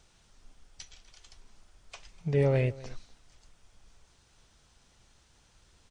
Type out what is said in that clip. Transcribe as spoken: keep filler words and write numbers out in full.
delete